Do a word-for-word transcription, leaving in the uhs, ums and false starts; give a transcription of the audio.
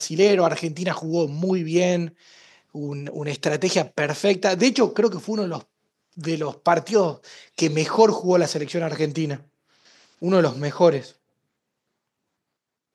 brasilero. Argentina jugó muy bien, un, una estrategia perfecta. De hecho, creo que fue uno de los, de los partidos que mejor jugó la selección argentina. Uno de los mejores.